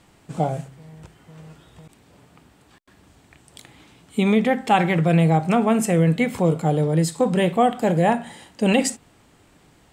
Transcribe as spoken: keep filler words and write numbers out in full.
का है। Immediate target बनेगा अपना वन सेवेंटी फोर का लेवल, इसको ब्रेकआउट कर गया तो नेक्स्ट